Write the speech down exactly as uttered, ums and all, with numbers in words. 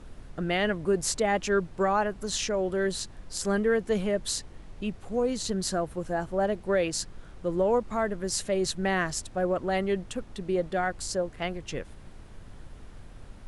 A man of good stature, broad at the shoulders, slender at the hips, he poised himself with athletic grace, the lower part of his face masked by what Lanyard took to be a dark silk handkerchief.